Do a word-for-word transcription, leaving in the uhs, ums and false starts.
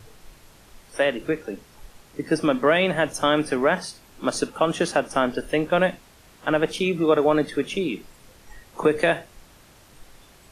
fairly quickly. Because my brain had time to rest, my subconscious had time to think on it, and I've achieved what I wanted to achieve. Quicker,